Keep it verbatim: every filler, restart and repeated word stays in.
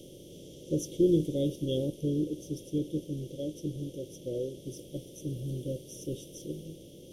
Das Königreich Neapel existierte von dreizehnhundertzwei bis achtzehnhundertsechzehn.